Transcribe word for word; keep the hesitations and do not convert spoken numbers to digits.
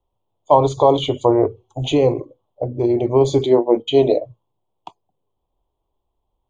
Found a scholarship for Jim at the University of Virginia.